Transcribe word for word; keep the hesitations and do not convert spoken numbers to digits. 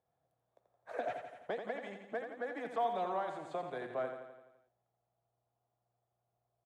maybe, maybe, maybe it's on the horizon someday, but